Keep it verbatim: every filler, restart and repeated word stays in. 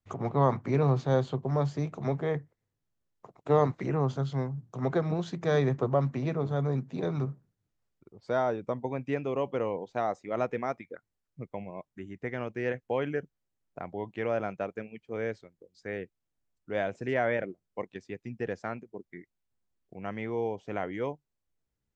¿Cómo que vampiros? O sea, eso como así, ¿cómo que, cómo que vampiros? O sea, son, ¿cómo que música y después vampiros? O sea, no entiendo. O sea, yo tampoco entiendo, bro, pero, o sea, así va la temática. Como dijiste que no te diera spoiler, tampoco quiero adelantarte mucho de eso. Entonces, lo ideal sería verla, porque sí está interesante, porque un amigo se la vio